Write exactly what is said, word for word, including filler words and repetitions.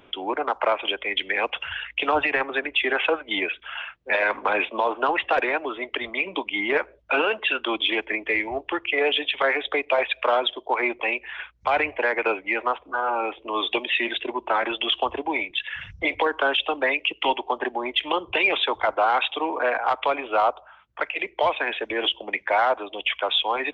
na praça de atendimento, que nós iremos emitir essas guias. É, mas nós não estaremos imprimindo guia antes do dia trinta e um, porque a gente vai respeitar esse prazo que o Correio tem para a entrega das guias nas, nas, nos domicílios tributários dos contribuintes. É importante também que todo contribuinte mantenha o seu cadastro é, atualizado, para que ele possa receber os comunicados, as notificações e